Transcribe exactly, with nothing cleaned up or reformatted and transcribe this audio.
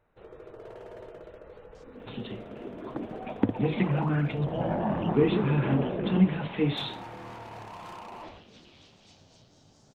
Lifting her mantle, raising her hand, turning her face